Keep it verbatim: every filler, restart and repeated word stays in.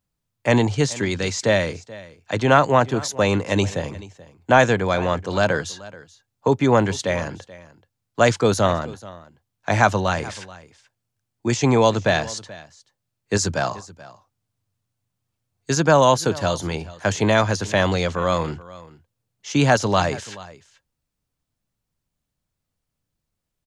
And in history they stay. I do not want to explain anything. Neither do I want the letters. Hope you understand. Life goes on. I have a life. Wishing you all the best. Isabel. Isabel also tells me how she now has a family of her own. She has a life.